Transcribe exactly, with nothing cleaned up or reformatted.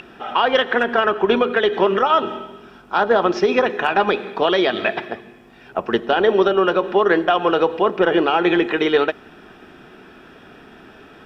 ஆயிரக்கணக்கான குடிமக்களை கொன்றால் அது அவன் செய்கிற கடமை, கொலை அல்ல. அப்படித்தானே முதல் உலகப் போர், இரண்டாம் உலகப் போர், பிறகு நாடுகளுக்கு இடையில்